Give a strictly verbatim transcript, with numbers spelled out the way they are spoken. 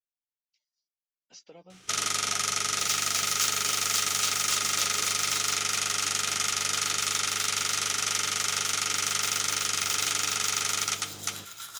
Es troba